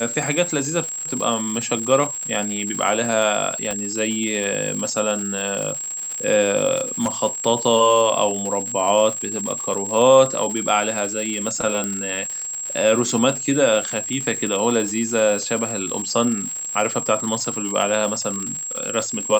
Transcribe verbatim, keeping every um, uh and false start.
في حاجات لذيذة بتبقى مشجرة، يعني بيبقى عليها يعني زي مثلا آه، مخططة أو مربعات بتبقى كاروهات، أو بيبقى عليها زي مثلا آه، آه، رسومات كده خفيفة كده أهو لذيذة شبه القمصان، عارفها بتاعة المصيف اللي بيبقى عليها مثلا رسمة ورد